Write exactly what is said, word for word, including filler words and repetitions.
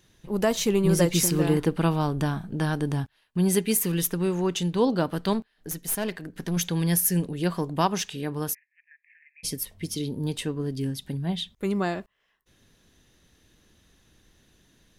Удача или неудача? Не записывали, да. Это провал, да, да, да, да. Мы не записывали с тобой его очень долго, а потом записали, потому что у меня сын уехал к бабушке, я была месяц в Питере, нечего было делать, понимаешь? Понимаю.